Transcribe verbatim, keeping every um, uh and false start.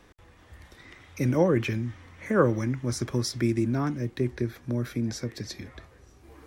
In origin, heroin was supposed to be the non-addictive morphine substitute.